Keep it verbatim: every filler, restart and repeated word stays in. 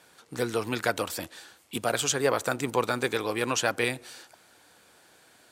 del dos mil catorce. Y para eso sería bastante importante que el Gobierno se apee